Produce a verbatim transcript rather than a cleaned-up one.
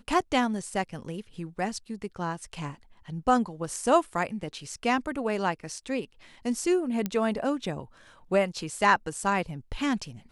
Cut down the second leaf, he rescued the glass cat, and Bungle was so frightened that she scampered away like a streak, and soon had joined Ojo, when she sat beside him, panting and